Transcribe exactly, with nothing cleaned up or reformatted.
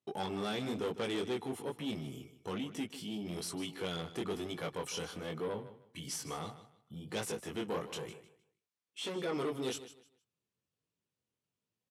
Online do periodyków opinii, Polityki, Newsweeka, Tygodnika Powszechnego, Pisma i Gazety Wyborczej. Sięgam również